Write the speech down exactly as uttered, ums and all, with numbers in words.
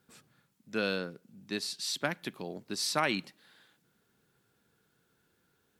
the this spectacle, the sight